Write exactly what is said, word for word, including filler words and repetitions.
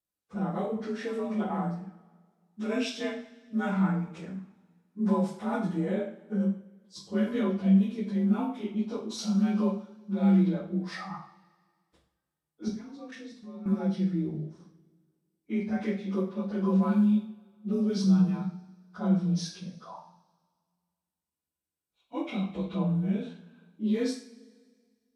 Prawa uczuciowa dla Ady. Wreszcie mechanikiem, bo w Padwie y, skłębiał tajniki tej nauki i to u samego Galileusza. Związał się z dworem Radziwiłłów i tak jak jego protegowani do wyznania kalwińskiego. W oczach potomnych jest